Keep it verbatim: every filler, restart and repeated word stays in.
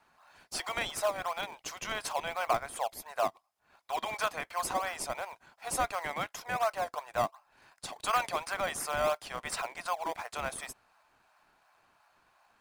지금의 이사회로는 주주의 전횡을 막을 수 없습니다. 노동자 대표 사회이사는 회사 경영을 투명하게 할 겁니다. 적절한 견제가 있어야 기업이 장기적으로 발전할 수 있습니다.